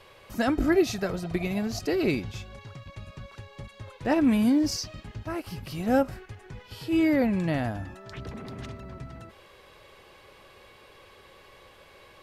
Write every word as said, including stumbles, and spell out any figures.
I'm pretty sure that was the beginning of the stage. That means I can get up here now.